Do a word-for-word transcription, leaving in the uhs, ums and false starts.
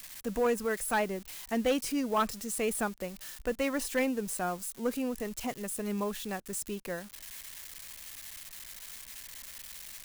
The boys were excited, and they too wanted to say something, but they restrained themselves, looking with intentness and emotion at the speaker.